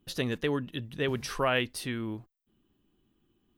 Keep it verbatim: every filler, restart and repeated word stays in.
interesting that they were they would try to